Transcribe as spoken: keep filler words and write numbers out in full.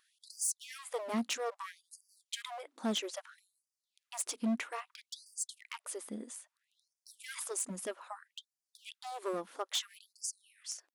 to excuse the natural bonds and legitimate pleasures of home is to contract a taste for excesses, the restlessness of heart, the evil of fluctuating desires.